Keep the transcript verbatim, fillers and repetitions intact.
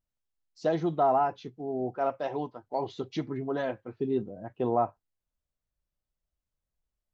se ajudar lá, tipo, o cara pergunta qual o seu tipo de mulher preferida, é aquele lá.